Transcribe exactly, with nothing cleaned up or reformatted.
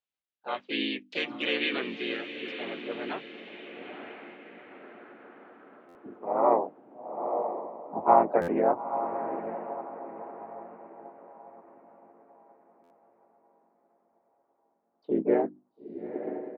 काफ़ी thick gravy बनती है, इसका मतलब है ना? वाओ! हाँ, कर लिया। ठीक है।